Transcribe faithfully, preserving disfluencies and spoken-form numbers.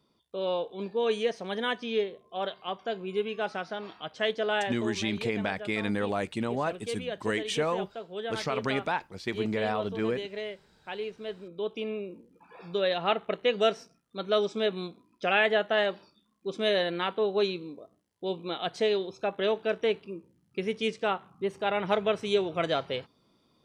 तो उनको ये समझना चाहिए और अब तक बीजेपी का शासन अच्छा ही चला है. New regime came back in and they're like, you know what? It's a great show. Let's try to bring it back. Let's see if we can get Al to do it. खाली इसमें दो तीन दो हर प्रत्येक वर्ष मतलब उसमें चढ़ाया जाता है. उसमें ना तो कोई वो अच्छे उसका प्रयोग करते किसी चीज़ का, जिस कारण हर वर्ष ये उखड़ जाते हैं.